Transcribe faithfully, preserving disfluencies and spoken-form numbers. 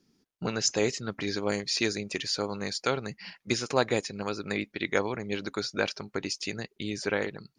Мы настоятельно призываем все заинтересованные стороны безотлагательно возобновить переговоры между Государством Палестина и Израилем.